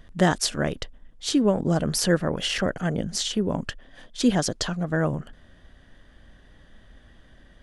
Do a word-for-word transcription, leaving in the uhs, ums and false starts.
That's right. She won't let him serve her with short onions, she won't. She has a tongue of her own.